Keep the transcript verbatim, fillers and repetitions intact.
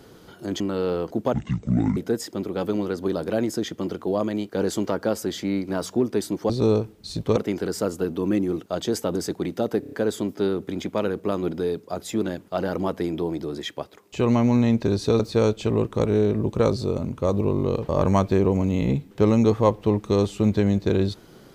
în, cu particularități, pentru că avem un război la graniță și pentru că oamenii care sunt acasă și ne ascultă și sunt foarte, foarte interesați de domeniul acesta de securitate, care sunt principalele planuri de acțiune ale armatei în două mii douăzeci și patru. Cel mai mult ne interesează celor care lucrează în cadrul Armatei României, pe lângă faptul că suntem interesați